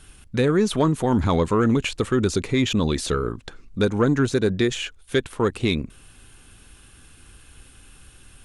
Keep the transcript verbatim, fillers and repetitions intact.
There is one form, however, in which the fruit is occasionally served that renders it a dish fit for a king.